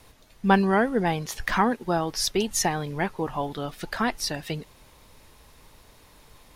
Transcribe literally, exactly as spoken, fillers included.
Munro remains the current world speed sailing record holder for kitesurfing.